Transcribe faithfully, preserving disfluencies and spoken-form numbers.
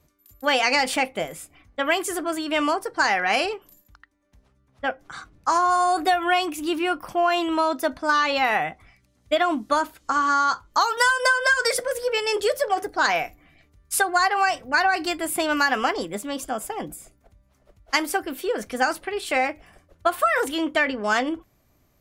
Wait, I gotta check this. The ranks are supposed to give you a multiplier, right? The, oh, the ranks give you a coin multiplier. They don't buff. Uh, oh, no, no, no. They're supposed to give you an ninjutsu multiplier. So why do I why do I get the same amount of money? This makes no sense. I'm so confused because I was pretty sure before I was getting thirty-one.